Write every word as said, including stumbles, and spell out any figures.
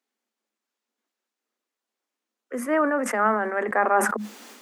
Ese uno que se llama Manuel Carrasco.